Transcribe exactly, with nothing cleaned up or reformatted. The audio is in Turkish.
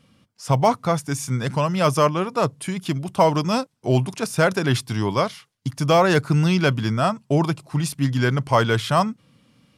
Sabah gazetesinin ekonomi yazarları da TÜİK'in bu tavrını oldukça sert eleştiriyorlar. İktidara yakınlığıyla bilinen, oradaki kulis bilgilerini paylaşan